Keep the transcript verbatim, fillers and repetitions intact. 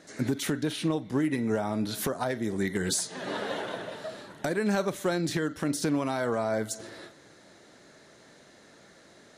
the traditional breeding ground for Ivy Leaguers. I didn't have a friend here at Princeton when I arrived,